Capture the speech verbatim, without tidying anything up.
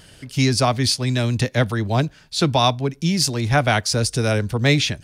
He is obviously known to everyone, so Bob would easily have access to that information.